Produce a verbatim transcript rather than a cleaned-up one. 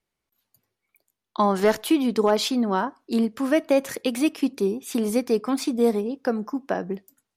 En vertu du droit chinois, ils pouvaient être exécutés s'ils étaient considérés comme coupables.